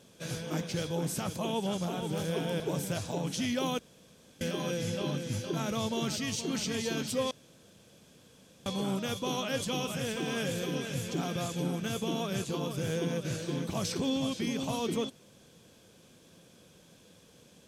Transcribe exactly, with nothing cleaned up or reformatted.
مکه و صفا و مروه واسه حاجیان برام آشیش گوشه تو جبمونه با اجازه جبمونه با اجازه کاش خوبی ها تو